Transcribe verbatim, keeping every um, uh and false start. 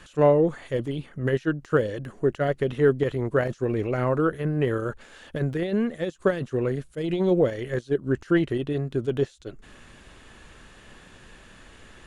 slow, heavy, measured tread, which I could hear getting gradually louder and nearer, and then as gradually fading away as it retreated into the distance.